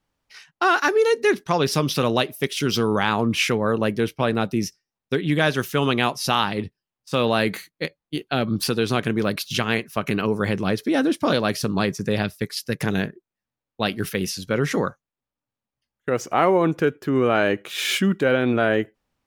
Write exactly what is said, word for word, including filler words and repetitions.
Uh, I mean, there's probably some sort of light fixtures around. Sure. Like there's probably not these, you guys are filming outside. So like, um, so there's not going to be like giant fucking overhead lights, but yeah, there's probably like some lights that they have fixed that kind of light your faces better. Sure. Because I wanted to like shoot that and like